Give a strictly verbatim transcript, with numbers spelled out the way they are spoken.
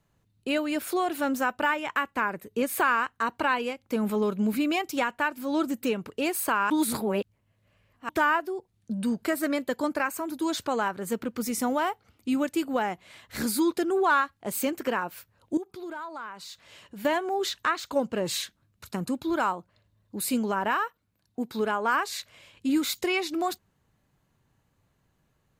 Eu e a Flor vamos à praia à tarde. Esse há, à praia, que tem um valor de movimento, e à tarde valor de tempo. Esse há, resultado do casamento da contração de duas palavras. A preposição a e o artigo a. Resulta no a, acento grave. O plural às. Vamos às compras. Portanto, o plural. O singular a, o plural às e os três demonstram